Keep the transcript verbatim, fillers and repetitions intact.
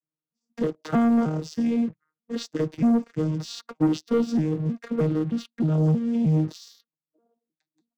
Der Tamasee ist Äthiopiens größter See und Quelle des Blauen Nils.